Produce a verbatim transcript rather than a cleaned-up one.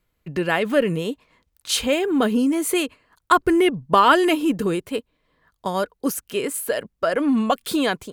Driver نے چھ مہینے سے اپنے بال نہیں دھوئے تھے اور اس کے سر پر مکھیاں تھیں۔